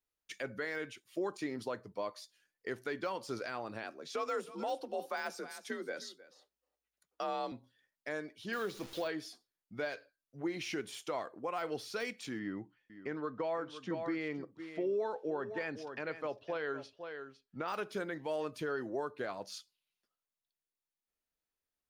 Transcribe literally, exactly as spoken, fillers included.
advantage for teams like the Bucks if they don't, says Alan Hadley. So there's, so there's multiple, multiple facets, facets to this. To this. Um, and here is the place that we should start. What I will say to you in regards, in regards to, being to being for or against, or against N F L players, N F L players not attending voluntary workouts,